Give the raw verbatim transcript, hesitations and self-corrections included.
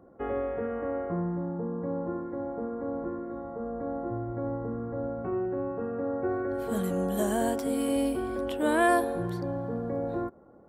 Falling bloody drops